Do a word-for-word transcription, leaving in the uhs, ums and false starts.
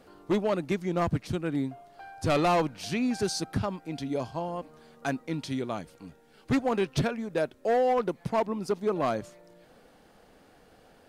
We want to give you an opportunity to allow Jesus to come into your heart and into your life. We want to tell you that all the problems of your life,